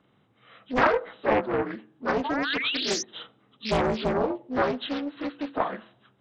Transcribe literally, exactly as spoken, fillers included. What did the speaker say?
ninth February nineteen sixty-eight, zero zero nineteen fifty-five.